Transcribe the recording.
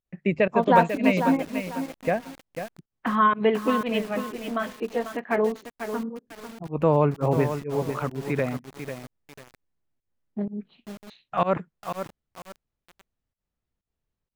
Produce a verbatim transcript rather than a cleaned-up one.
teacher से और तो क्लास बनती नहीं नहीं क्या क्या हाँ बिल्कुल भी नहीं बनती मार्क्स टीचर से खड़ूस हम वो तो ऑल ऑब्वियसली वो खड़ूस ही रहे और और